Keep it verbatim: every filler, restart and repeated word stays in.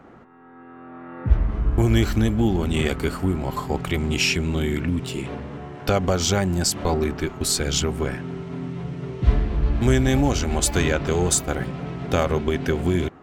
У них не було ніяких вимог, окрім ніщівної люті та бажання спалити усе живе. Ми не можемо стояти осторонь та робити вигляд,